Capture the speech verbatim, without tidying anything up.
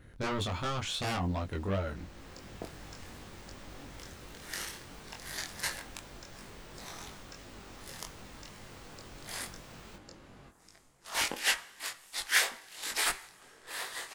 There was a harsh sound like a groan.